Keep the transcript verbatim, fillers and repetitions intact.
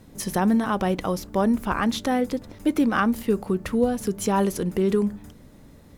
Zusammenarbeit aus Bonn veranstaltet mit dem Amt für Kultur, Soziales und Bildung